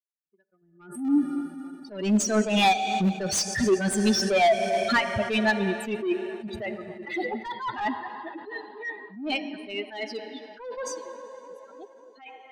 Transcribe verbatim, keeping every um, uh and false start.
だと思います。そう、練習で、えっと、しっかり上積みして、はい、竹波についていきたいと思います。はい。ね、生産者いっかい欲しい。